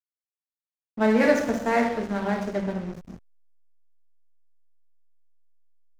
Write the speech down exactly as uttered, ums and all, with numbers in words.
Валера спасает познавателя Барвиха.